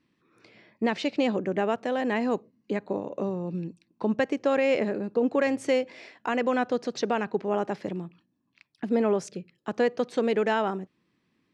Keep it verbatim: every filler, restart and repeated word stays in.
na všechny jeho dodavatele, na jeho jako um, kompetitory, konkurenci, anebo na to, co třeba nakupovala ta firma v minulosti. A to je to, co my dodáváme.